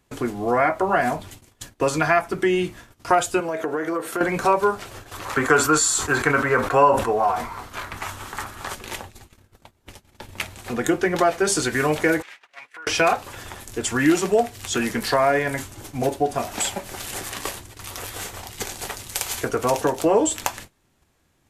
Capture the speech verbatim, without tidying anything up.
Simply wrap around. Doesn't have to be pressed in like a regular fitting cover because this is going to be above the line. And the good thing about this is if you don't get it on first shot, it's reusable, so you can try in multiple times. Get the Velcro closed.